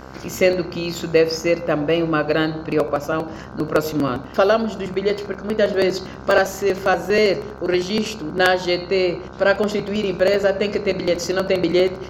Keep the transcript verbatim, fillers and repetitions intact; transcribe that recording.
e sendo que isso deve ser também uma grande preocupação no próximo ano. Falamos dos bilhetes porque muitas vezes para se fazer o registro na A G T, para constituir empresa, tem que ter bilhete. Se não tem bilhete,